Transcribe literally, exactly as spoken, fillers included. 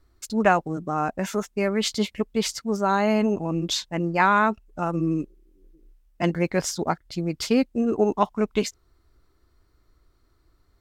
du darüber? Ist es dir wichtig, glücklich zu sein? Und wenn ja, ähm, entwickelst du Aktivitäten, um auch glücklich zu sein?